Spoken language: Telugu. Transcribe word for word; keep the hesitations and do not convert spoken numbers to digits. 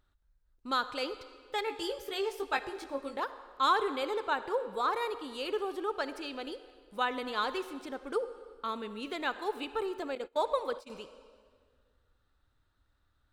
మా క్లయింట్ తన టీం శ్రేయస్సు పట్టించుకోకుండా ఆరు నెలల పాటు వారానికి ఏడు రోజులూ పనిచేయమని వాళ్ళని ఆదేశించినప్పుడు ఆమె మీద నాకు విపరీతమైన కోపం వచ్చింది.